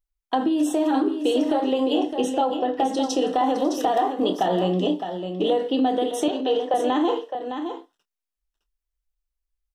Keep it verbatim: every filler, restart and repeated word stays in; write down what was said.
अभी इसे हम पील कर लेंगे। इसका ऊपर का जो छिलका है वो सारा निकाल लेंगे। पिलर की मदद से पील करना है करना है